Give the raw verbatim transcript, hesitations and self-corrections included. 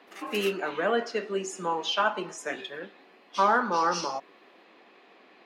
Being a relatively small shopping centre, Har Mar Mall